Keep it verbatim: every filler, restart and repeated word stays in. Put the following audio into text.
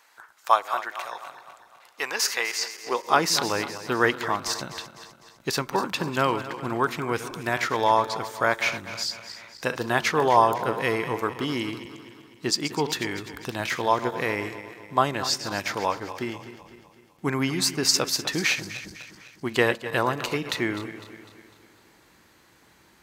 five hundred Kelvin. In this case, we'll isolate the rate constant. It's important to note when working with natural logs of fractions that the natural log of A over B is equal to the natural log of A minus the natural log of B. When we use this substitution, we get ln K two